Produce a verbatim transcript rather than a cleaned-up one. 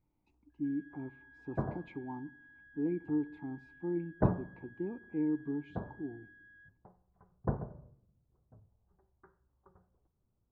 University of Saskatchewan, later transferring to the Cadell Airbrush School.